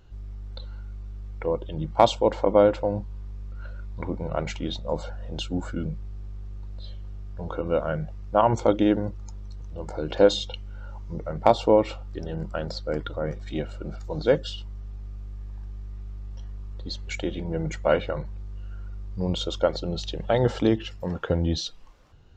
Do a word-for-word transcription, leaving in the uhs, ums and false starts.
dort in die Passwortverwaltung und drücken anschließend auf Hinzufügen. Nun können wir einen Namen vergeben, in unserem Fall Test, und ein Passwort. Wir nehmen eins, zwei, drei, vier, fünf und sechs. Dies bestätigen wir mit Speichern. Nun ist das Ganze im System eingepflegt und wir können dies